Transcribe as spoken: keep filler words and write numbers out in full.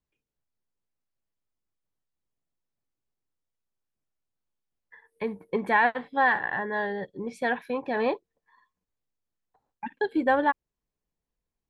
انت انت عارفة انا نفسي اروح فين كمان؟ عارفة في دولة